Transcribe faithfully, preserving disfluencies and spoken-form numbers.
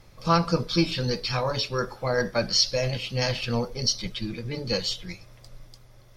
Upon completion, the towers were acquired by the Spanish National Institute of Industry.